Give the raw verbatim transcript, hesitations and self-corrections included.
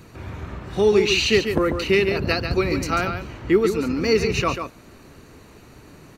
Holy shit, for a kid at that point in time, he was an amazing shot.